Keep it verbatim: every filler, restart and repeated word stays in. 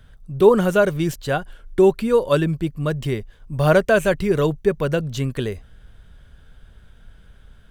दोन हजार वीसच्या टोकियो ऑलिम्पिकमध्ये भारतासाठी रौप्य पदक जिंकले.